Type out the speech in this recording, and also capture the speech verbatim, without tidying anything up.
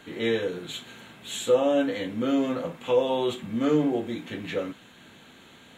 is sun and moon opposed. Moon will be conjunct